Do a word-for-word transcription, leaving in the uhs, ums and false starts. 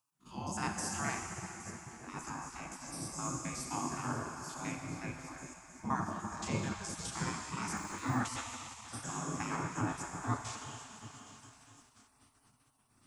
Laws that strength as all Texas of baseball cards waiting lately. Marvel Jacobs described as a commercial to slow down its approach.